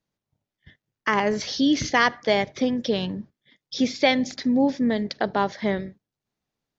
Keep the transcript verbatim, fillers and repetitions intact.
As he sat there thinking, he sensed movement above him.